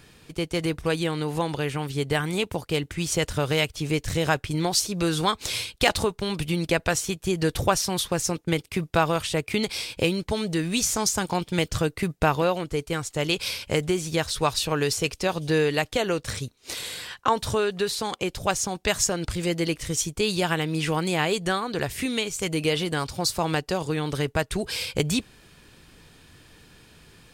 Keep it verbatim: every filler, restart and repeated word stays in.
Était déployée en novembre et janvier dernier pour qu'elle puisse être réactivée très rapidement si besoin. Quatre pompes d'une capacité de trois cent soixante mètres cubes par heure chacune et une pompe de huit cent cinquante mètres cubes par heure ont été installées dès hier soir sur le secteur de la caloterie. Entre deux cents et trois cents personnes privées d'électricité hier à la mi-journée à Hesdin. De la fumée s'est dégagée d'un transformateur rue André Patou. dix